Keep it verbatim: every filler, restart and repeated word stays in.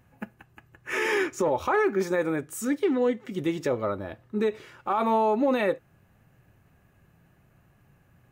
そう、早くしないとね、次もう一匹できちゃうからね。で、あのー、もうね、